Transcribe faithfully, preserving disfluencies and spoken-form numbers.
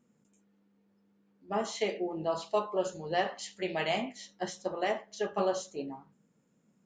Va ser un dels pobles moderns primerencs establerts a Palestina.